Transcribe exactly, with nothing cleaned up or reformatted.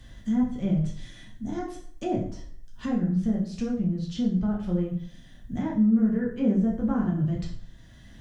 That's it. That's it, Hiram said, stroking his chin thoughtfully. That murder is at the bottom of it.